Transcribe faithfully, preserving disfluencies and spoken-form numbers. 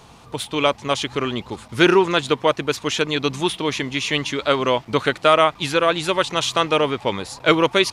Postulat naszych rolników: wyrównać dopłaty bezpośrednie do dwustu osiemdziesięciu euro do hektara i zrealizować nasz sztandarowy pomysł. Europejski